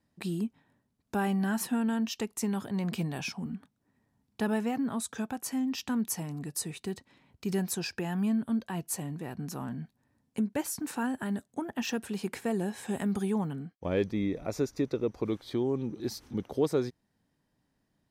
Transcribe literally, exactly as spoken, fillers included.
Bei Nashörnern steckt sie noch in den Kinderschuhen. Dabei werden aus Körperzellen Stammzellen gezüchtet, die dann zu Spermien und Eizellen werden sollen. Im besten Fall eine unerschöpfliche Quelle für Embryonen. Weil die assistierte Reproduktion ist mit großer Sicherheit